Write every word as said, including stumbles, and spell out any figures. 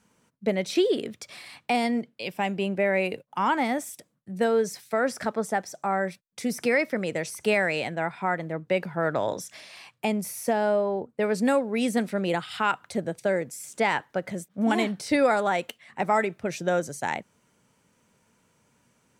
been achieved. And if I'm being very honest, those first couple steps are too scary for me. They're scary and they're hard and they're big hurdles. And so there was no reason for me to hop to the third step because one yeah. and two are like, I've already pushed those aside.